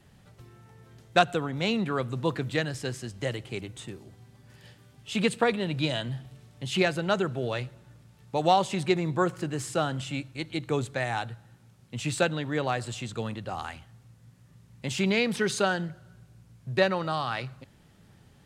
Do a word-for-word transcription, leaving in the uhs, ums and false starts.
that the remainder of the book of Genesis is dedicated to. She gets pregnant again, and she has another boy, but while she's giving birth to this son, she, it, it goes bad, and she suddenly realizes she's going to die. And she names her son Ben-Oni.